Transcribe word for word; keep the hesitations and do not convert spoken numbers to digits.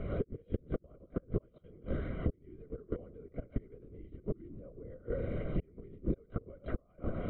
Uh, it's just fun kind of watching. We knew that we were going to the country of Indonesia, but we didn't know where. And we didn't know to what tribe.